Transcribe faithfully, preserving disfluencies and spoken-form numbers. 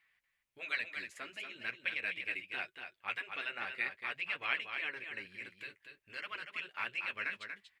உங்களுக்கு சந்தையில் நற்பெயர் அதிகரித்தால் அதன் பலனாக அதிக வாடிக்கையாளர்களை ஈர்த்து நிறுவனத்தில் அதிக வளர்ச்சி